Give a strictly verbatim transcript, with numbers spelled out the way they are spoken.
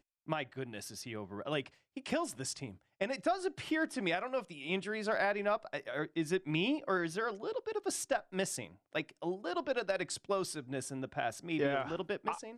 my goodness, is he over? Like, he kills this team. And it does appear to me, I don't know if the injuries are adding up. Or is it me? Or is there a little bit of a step missing? Like, a little bit of that explosiveness in the past, maybe yeah. a little bit missing?